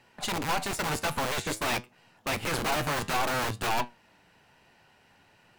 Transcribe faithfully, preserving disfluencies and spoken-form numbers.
Watching, watching some of the stuff where it's just like, like his wife or his daughter or his dog